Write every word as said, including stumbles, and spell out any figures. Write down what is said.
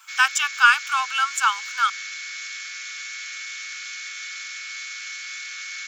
ताच्या कांय प्रॉब्लेम जावंक ना.